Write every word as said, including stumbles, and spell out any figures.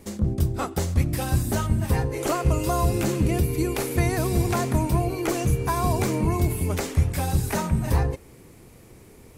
Huh, because I'm happy. Clap along if you feel like a room without a roof. Because I'm happy.